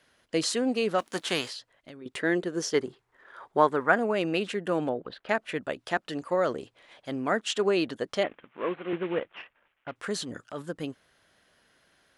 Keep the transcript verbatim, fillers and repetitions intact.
They soon gave up the chase and returned to the city, while the runaway major domo was captured by Captain Coralie and marched away to the tent of Rosalie the Witch, a prisoner of the Pink.